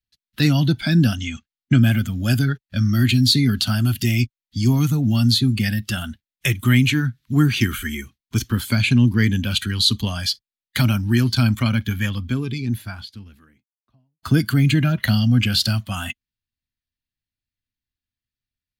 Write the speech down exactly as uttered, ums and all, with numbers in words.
They all depend on you. No matter the weather, emergency, or time of day, you're the ones who get it done. At Grainger, we're here for you with professional-grade industrial supplies. Count on real-time product availability and fast delivery. Click Grainger dot com or just stop by.